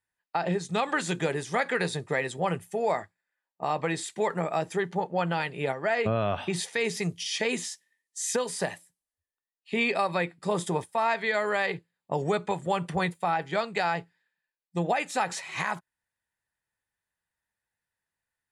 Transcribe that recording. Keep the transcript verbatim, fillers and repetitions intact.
Uh, his numbers are good. His record isn't great. He's one and four, uh, but he's sporting a, a three point one nine E R A. Uh. He's facing Chase Silseth. He of like close to a five E R A, a whip of one point five, young guy. The White Sox have